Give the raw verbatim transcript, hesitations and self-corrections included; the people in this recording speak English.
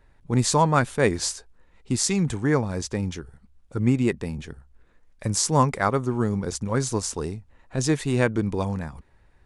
When he saw my face, he seemed to realize danger, immediate danger, and slunk out of the room as noiselessly as if he had been blown out.